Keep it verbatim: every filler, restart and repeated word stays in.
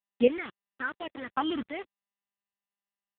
என்ன சாப்பாட்டுல கல் இருக்கு?